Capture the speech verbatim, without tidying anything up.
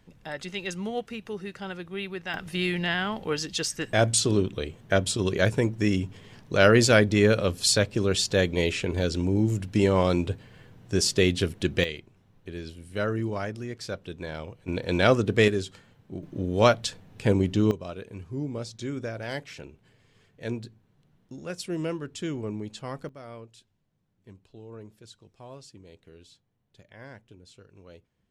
Uh, do you think there's more people who kind of agree with that view now, or is it just that? Absolutely, absolutely. I think the Larry's idea of secular stagnation has moved beyond the stage of debate. It is very widely accepted now, and, and now the debate is what can we do about it, and who must do that action. And let's remember, too, when we talk about imploring fiscal policymakers to act in a certain way,